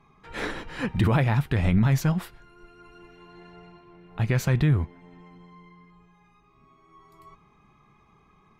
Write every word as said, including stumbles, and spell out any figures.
Do I have to hang myself? I guess I do.